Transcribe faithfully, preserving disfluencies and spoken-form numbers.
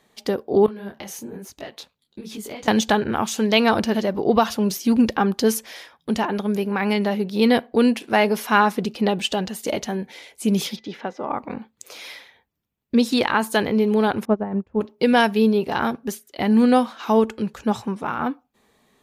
ohne Essen ins Bett. Michis Eltern standen auch schon länger unter der Beobachtung des Jugendamtes, unter anderem wegen mangelnder Hygiene und weil Gefahr für die Kinder bestand, dass die Eltern sie nicht richtig versorgen. Michi aß dann in den Monaten vor seinem Tod immer weniger, bis er nur noch Haut und Knochen war.